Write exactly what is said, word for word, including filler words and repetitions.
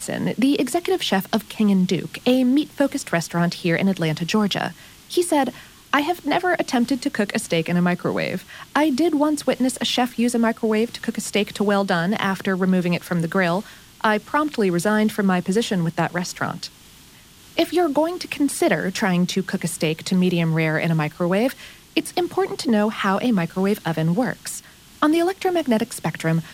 the executive chef of King and Duke, a meat-focused restaurant here in Atlanta, Georgia. He said, "I have never attempted to cook a steak in a microwave. I did once witness a chef use a microwave to cook a steak to well done after removing it from the grill. I promptly resigned from my position with that restaurant." If you're going to consider trying to cook a steak to medium rare in a microwave, it's important to know how a microwave oven works. On the electromagnetic spectrum,